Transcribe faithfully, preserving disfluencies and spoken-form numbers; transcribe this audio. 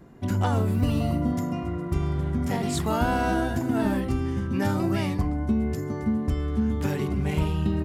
of me. That is what knowing, but it may